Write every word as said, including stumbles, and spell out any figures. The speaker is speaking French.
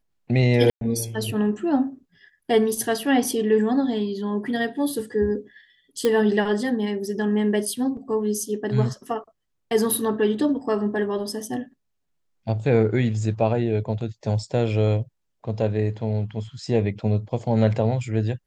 Mais Et euh, l'administration non plus, hein. L'administration a essayé de le joindre et ils n'ont aucune réponse, sauf que j'avais envie de leur dire, mais vous êtes dans le même bâtiment, pourquoi vous essayez pas de voir hmm. ça? Enfin, elles ont son emploi du temps, pourquoi elles vont pas le voir dans sa salle? Après, euh, eux, ils faisaient pareil euh, quand toi, tu étais en stage, euh, quand tu avais ton, ton souci avec ton autre prof en alternance, je veux dire.